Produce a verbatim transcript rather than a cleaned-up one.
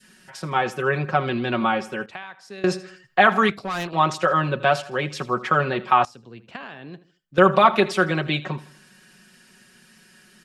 maximize their income and minimize their taxes. Every client wants to earn the best rates of return they possibly can. Their buckets are going to be completely